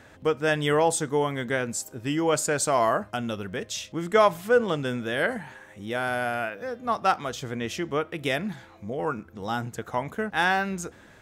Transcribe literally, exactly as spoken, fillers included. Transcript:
But then you're also going against the U S S R, another bitch. We've got Finland in there. Yeah, not that much of an issue, but again, more land to conquer. And